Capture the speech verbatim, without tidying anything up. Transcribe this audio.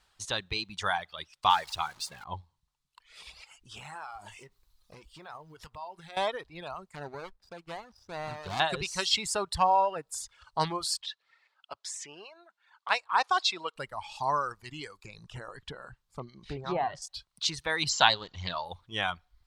done Baby Drag like five times now. Yeah, it, it, you know, with a bald head, it, you know, kind of works, I guess. Uh, I guess. Because she's so tall, it's almost obscene. I, I thought she looked like a horror video game character, from being honest. Yeah, she's very Silent Hill. Yeah.